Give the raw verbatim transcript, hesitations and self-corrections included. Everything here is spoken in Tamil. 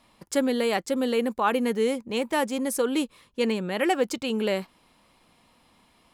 அச்சமில்லை அச்சமில்லைன்னு பாடினது நேதாஜின்னு சொல்லி என்னைய மிரள வச்சுட்டீங்களே.